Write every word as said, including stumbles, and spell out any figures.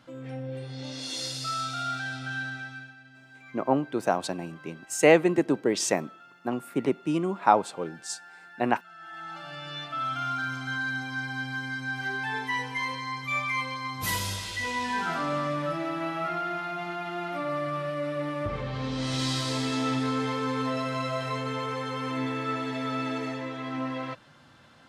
Noong two thousand nineteen, seventy-two percent ng Filipino households na nak-